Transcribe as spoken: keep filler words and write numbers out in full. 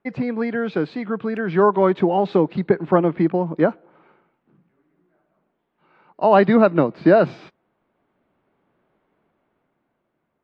team leaders, as C group leaders, you're going to also keep it in front of people. Yeah? Oh, I do have notes, yes.